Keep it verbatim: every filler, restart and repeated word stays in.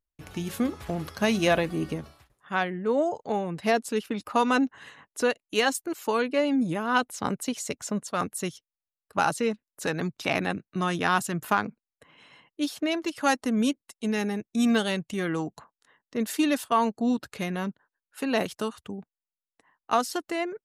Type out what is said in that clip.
Perspektiven und Karrierewege. Hallo und herzlich willkommen zur ersten Folge im Jahr zwanzig sechsundzwanzig, quasi zu einem kleinen Neujahrsempfang. Ich nehme dich heute mit in einen inneren Dialog, den viele Frauen gut kennen, vielleicht auch du. Außerdem